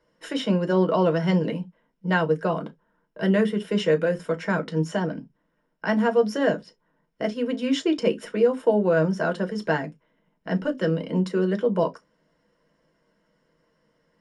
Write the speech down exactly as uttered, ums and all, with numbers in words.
Fishing with old Oliver Henley, now with God, a noted fisher both for trout and salmon, and have observed that he would usually take three or four worms out of his bag and put them into a little box